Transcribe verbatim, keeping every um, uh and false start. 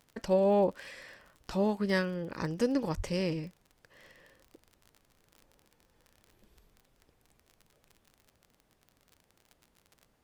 더, 더 그냥 안 듣는 것 같아.